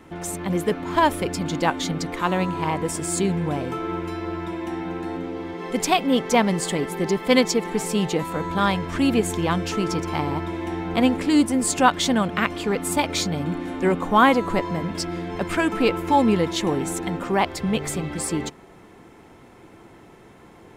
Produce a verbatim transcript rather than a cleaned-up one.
and is the perfect introduction to colouring hair the Sassoon way. The technique demonstrates the definitive procedure for applying previously untreated hair and includes instruction on accurate sectioning, the required equipment, appropriate formula choice and correct mixing procedure.